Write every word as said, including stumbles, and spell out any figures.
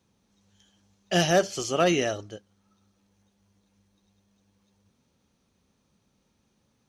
Ahat teẓra-aɣ-d.